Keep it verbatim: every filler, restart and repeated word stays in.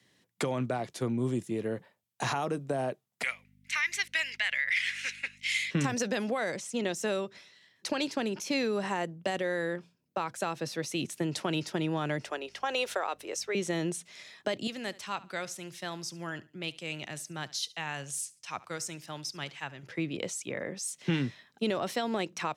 going back to a movie theater. How did that go? Times have been better. hmm. Times have been worse. You know, so twenty twenty-two had better box office receipts than twenty twenty-one or twenty twenty for obvious reasons. But even the top grossing films weren't making as much as top grossing films might have in previous years. Hmm. You know, a film like Top